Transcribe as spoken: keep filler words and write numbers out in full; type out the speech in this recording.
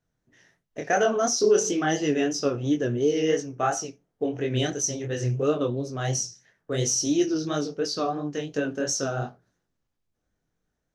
É cada um na sua, assim, mais vivendo sua vida mesmo, passa e cumprimenta, assim, de vez em quando, alguns mais conhecidos, mas o pessoal não tem tanta essa